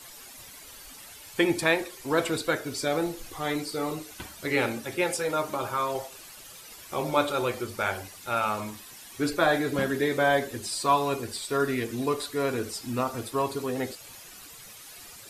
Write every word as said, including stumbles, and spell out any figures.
Think Tank, Retrospective seven, Pine Stone. Again, I can't say enough about how how much I like this bag. Um, this bag is my everyday bag. It's solid, it's sturdy, it looks good, it's not it's relatively inexpensive.